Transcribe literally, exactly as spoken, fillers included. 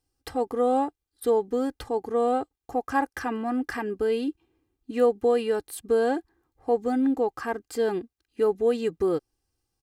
थग्र जबो थग्र खखारखामनखानबै यबयत्सबो हबोन गखारदजों यबयिबो।